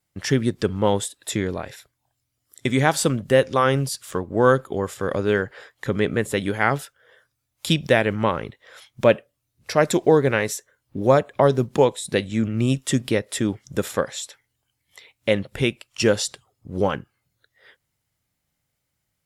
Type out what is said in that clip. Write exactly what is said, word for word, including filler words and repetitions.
contribute the most to your life. If you have some deadlines for work or for other commitments that you have, keep that in mind. But try to organize what are the books that you need to get to the first, and pick just one.